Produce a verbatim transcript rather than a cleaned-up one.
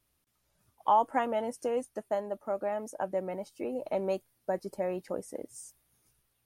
All prime ministers defend the programs of their ministry and make budgetary choices.